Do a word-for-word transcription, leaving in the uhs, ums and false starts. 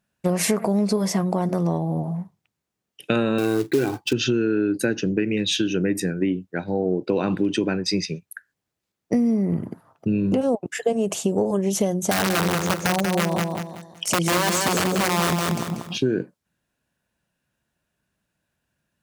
都是工作相关的喽。呃，对啊，就是在准备面试、准备简历，然后都按部就班的进行。嗯，因为嗯，我不是跟你提过，我之前家里人已经帮我解决了学习问题吗？是。